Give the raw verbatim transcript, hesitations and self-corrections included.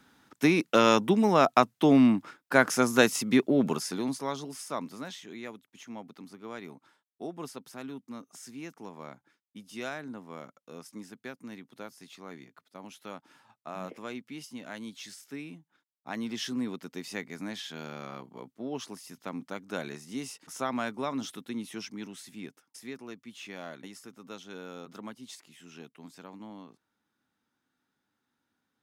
Ты э, думала о том, как создать себе образ, или он сложился сам? Ты знаешь, я вот почему об этом заговорил. Образ абсолютно светлого, идеального, э, с незапятнанной репутацией человека. Потому что а, твои песни, они чисты, они лишены вот этой всякой, знаешь, э, пошлости там и так далее. Здесь самое главное, что ты несешь миру свет. Светлая печаль. Если это даже драматический сюжет, то он все равно